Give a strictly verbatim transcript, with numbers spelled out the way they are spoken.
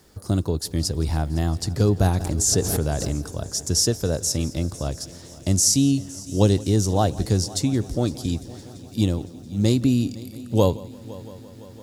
clinical experience that we have now, to go back and sit for that N C L E X, to sit for that same N C L E X and see what it is like. Because to your point, Keith, you know, maybe, well,